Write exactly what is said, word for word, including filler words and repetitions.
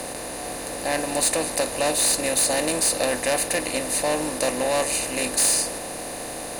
and most of the club's new signings are drafted in from the lower leagues.